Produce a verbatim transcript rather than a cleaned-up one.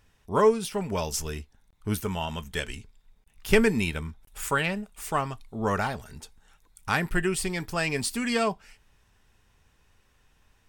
Rose from Wellesley, who's the mom of Debbie, Kim and Needham, Fran from Rhode Island. I'm producing and playing in studio,